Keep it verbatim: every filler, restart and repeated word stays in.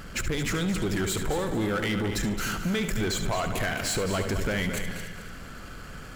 Patrons, with your support, we are able to make this podcast. So I'd like to thank